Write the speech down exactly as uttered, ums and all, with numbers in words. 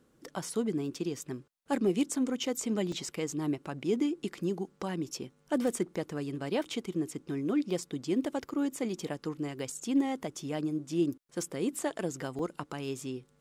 особенно интересным. Армавирцам вручат символическое знамя Победы и книгу памяти. А двадцать пятого января в четырнадцать ноль ноль для студентов откроется литературная гостиная «Татьянин день». Состоится разговор о поэзии.